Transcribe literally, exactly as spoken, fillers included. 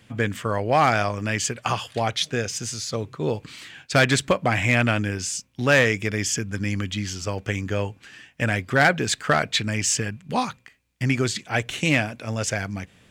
been for a while. And I said, oh, watch this. This is so cool. So I just put my hand on his leg and I said, the name of Jesus, all pain go. And I grabbed his crutch and I said, walk. And he goes, I can't unless I have my